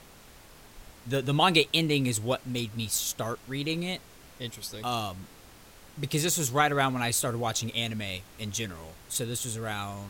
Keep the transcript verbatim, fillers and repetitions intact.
the the manga ending is what made me start reading it. Interesting. Um, because this was right around when I started watching anime in general. So this was around